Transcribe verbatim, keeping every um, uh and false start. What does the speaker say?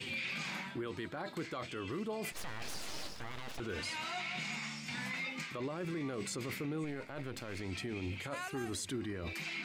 We'll be back with Doctor Rudolph for this. The lively notes of a familiar advertising tune cut through the studio.